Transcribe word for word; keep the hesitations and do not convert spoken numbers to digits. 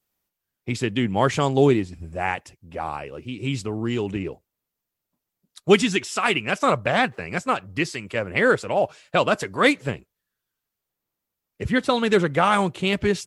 He said, dude, Marshawn Lloyd is that guy. Like he he's the real deal, which is exciting. That's not a bad thing. That's not dissing Kevin Harris at all. Hell, that's a great thing. If you're telling me there's a guy on campus